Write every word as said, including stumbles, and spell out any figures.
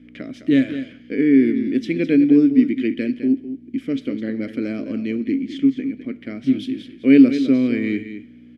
Carsten. Ja. Øh, jeg tænker, den måde, vi vil gribe det an på, i første omgang i hvert fald, er at nævne det i slutningen af podcasten. Og ellers så, øh,